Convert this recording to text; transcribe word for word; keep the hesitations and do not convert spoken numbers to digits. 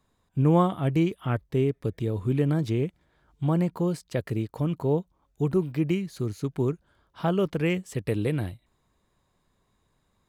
ᱱᱚᱣᱟ ᱟᱹᱰᱤ ᱟᱸᱴᱛᱮ ᱯᱟᱹᱛᱭᱟᱹᱣ ᱦᱩᱭᱞᱮᱱᱟ ᱡᱮ, ᱢᱟᱱᱮᱠᱥᱚ ᱪᱟᱹᱠᱨᱤ ᱠᱷᱚᱱᱠᱚ ᱩᱰᱩᱠ ᱜᱤᱰᱤ ᱥᱩᱨᱥᱩᱯᱩᱨ ᱦᱟᱞᱚᱛ ᱨᱮ ᱥᱮᱴᱮᱨ ᱞᱮᱱᱟᱭ ᱾